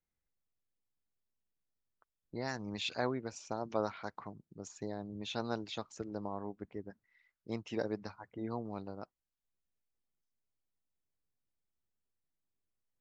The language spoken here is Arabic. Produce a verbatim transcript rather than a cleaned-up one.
يعني مش قوي، بس ساعات بضحكهم، بس يعني مش انا الشخص اللي معروف بكده. انتي بقى بتضحكيهم ولا لا؟